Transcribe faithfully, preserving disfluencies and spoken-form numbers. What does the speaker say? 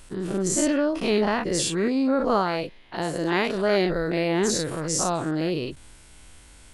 When Cyril came back this ringing reply, as the knight of Lamberg made answer for his sovereign lady.